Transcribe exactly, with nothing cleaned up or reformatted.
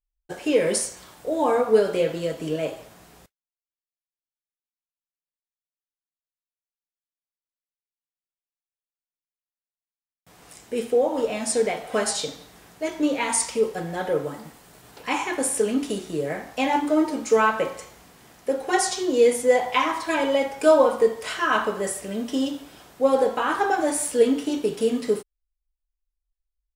appears, or will there be a delay? Before we answer that question, let me ask you another one. I have a slinky here and I'm going to drop it. The question is, uh, after I let go of the top of the slinky, will the bottom of the slinky begin to